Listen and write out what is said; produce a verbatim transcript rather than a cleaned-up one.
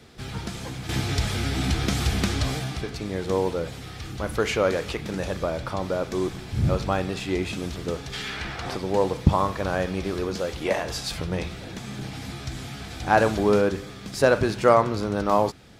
fifteen years old, I, my first show I got kicked in the head by a combat boot. That was my initiation into the, into the world of punk, and I immediately was like, yeah, this is for me. Adam would set up his drums, and then all